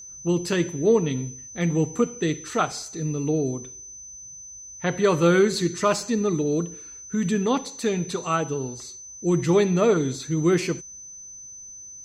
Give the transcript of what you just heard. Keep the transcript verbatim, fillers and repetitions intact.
will take warning and will put their trust in the Lord. Happy are those who trust in the Lord, who do not turn to idols or join those who worship